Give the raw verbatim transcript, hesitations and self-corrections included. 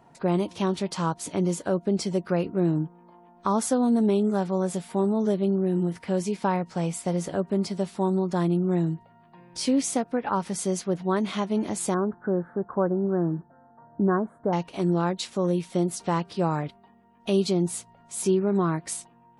granite countertops and is open to the great room. Also on the main level is a formal living room with cozy fireplace that is open to the formal dining room. Two separate offices with one having a soundproof recording room. Nice deck and large fully fenced backyard. Agents, see remarks.